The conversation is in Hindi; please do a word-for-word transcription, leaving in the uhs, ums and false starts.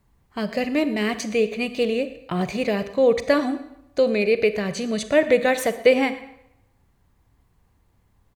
अगर मैं मैच देखने के लिए आधी रात को उठता हूँ तो मेरे पिताजी मुझ पर बिगड़ सकते हैं।